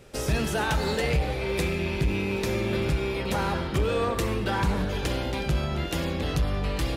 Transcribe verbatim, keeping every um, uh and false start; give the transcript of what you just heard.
Since I laid my burden down,